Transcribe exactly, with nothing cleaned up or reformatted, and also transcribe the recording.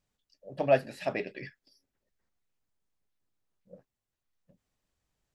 友達と喋るという。